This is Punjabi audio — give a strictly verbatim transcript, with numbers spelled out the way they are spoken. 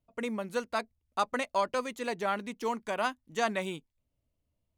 ਆਪਣੀ ਮੰਜ਼ਿਲ ਤੱਕ ਆਪਣੇ ਆਟੋ ਵਿੱਚ ਲਿਜਾਣ ਦੀ ਚੋਣ ਕਰਾਂ ਜਾਂ ਨਹੀਂ।